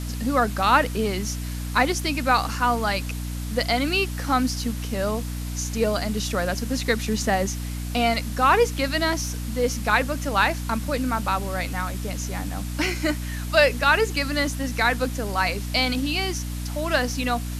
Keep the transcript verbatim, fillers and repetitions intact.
who our God is, I just think about how, like, the enemy comes to kill, steal, and destroy. That's what the scripture says. And God has given us this guidebook to life. I'm pointing to my Bible right now. You can't see, I know. But God has given us this guidebook to life. And he has told us, you know,